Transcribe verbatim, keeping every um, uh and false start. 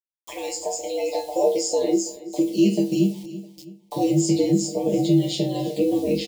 Christ's later court decisions could either be coincidence or international innovation.